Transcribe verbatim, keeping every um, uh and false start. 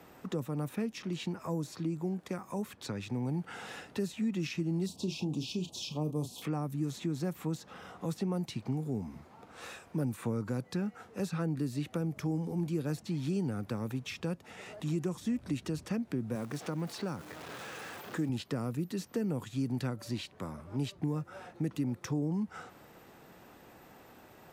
auf einer fälschlichen Auslegung der Aufzeichnungen des jüdisch-hellenistischen Geschichtsschreibers Flavius Josephus aus dem antiken Rom. Man folgerte, es handle sich beim Turm um die Reste jener Davidstadt, die jedoch südlich des Tempelberges damals lag. König David ist dennoch jeden Tag sichtbar, nicht nur mit dem Turm,